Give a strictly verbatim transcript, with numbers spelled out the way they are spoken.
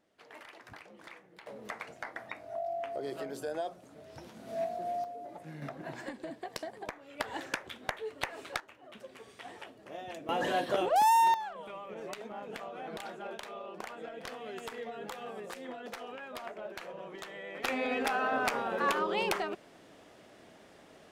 Okay, can you stand up? Hey, Mazel Tov. Mazel Tov, Mazel Tov, Siman Tov, Siman Tov, Mazel Tov. ההורים,